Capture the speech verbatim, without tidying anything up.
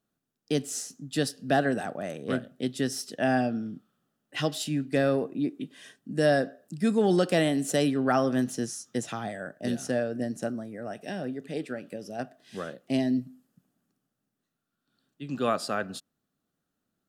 it's just better that way. Right. It, it just um, helps you go. You, the Google will look at it and say your relevance is is higher, and yeah. so then suddenly you're like, oh, your page rank goes up. Right. And you can go outside and